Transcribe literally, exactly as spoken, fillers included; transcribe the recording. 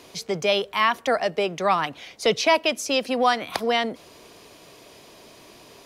the day after a big drawing. So check it, see if you won when.